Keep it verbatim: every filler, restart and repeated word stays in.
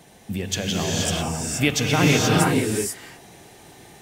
Wieczerza. Wieczerzanie to jest...